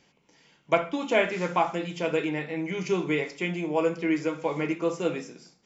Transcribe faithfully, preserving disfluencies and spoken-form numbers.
But two charities have partnered each other in an unusual way, exchanging volunteerism for medical services.